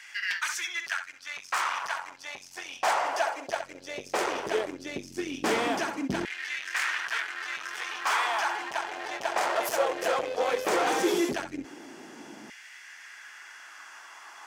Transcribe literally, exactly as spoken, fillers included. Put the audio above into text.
I seen you jockin' J C, jockin' J C, jockin' jockin' J C, jockin' J C, jockin' jockin' I'm so dope, boys. I see you jockin'.